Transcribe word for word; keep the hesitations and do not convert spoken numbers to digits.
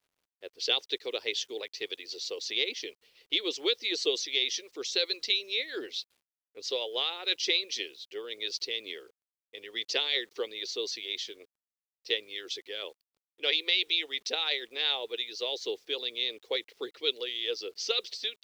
at the South Dakota High School Activities Association. He was with the association for seventeen years and saw a lot of changes during his tenure, and he retired from the association ten years ago. You know, he may be retired now, but he's also filling in quite frequently as a substitute